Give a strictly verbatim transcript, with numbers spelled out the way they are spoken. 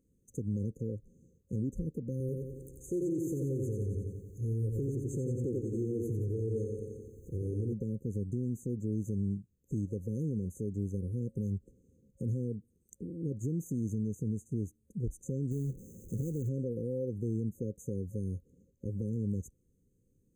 to medical. And we talk about surgery centers and uh, things that have changed over the years and the way that uh, many doctors are doing surgeries and the, the volume of surgeries that are happening, and how what Jim sees in this industry is what's changing and how they handle all of the influx of, uh, of volume that's